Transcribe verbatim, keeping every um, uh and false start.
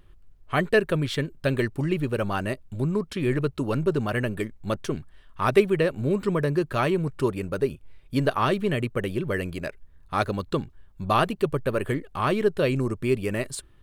Hunter commission தங்கள் புள்ளிவிவரமான முன்னூற்று எழுபத்து ஒன்பது மரணங்கள் மற்றும் அதைவிட மூன்று மடங்கு காயமுற்றோர் என்பதை இந்த ஆய்வின் அடிப்படையில் வழங்கினர், ஆக மொத்தம் பாதிக்கப்பட்டவர்கள் ஆயிரத்து ஐநூறு பேர் என.